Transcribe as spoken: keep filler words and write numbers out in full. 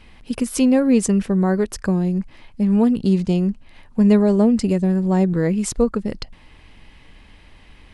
He could see no reason for Margaret's going, and one evening, when they were alone together in the library, he spoke of it.